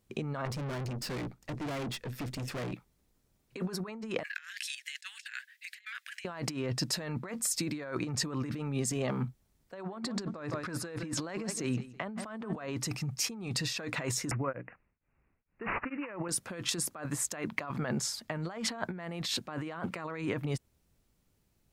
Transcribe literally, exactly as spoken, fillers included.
in nineteen ninety-two at the age of fifty-three. It was Wendy and Archie, their daughter, who came up with the idea to turn Brett's studio into a living museum. They wanted to both preserve his legacy and find a way to continue to showcase his work. The studio was purchased by the state government and later managed by the Art Gallery of New